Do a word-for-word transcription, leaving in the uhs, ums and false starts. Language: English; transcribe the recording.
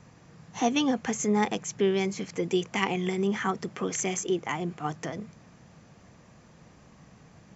having A personal experience with the data and learning how to process IT are important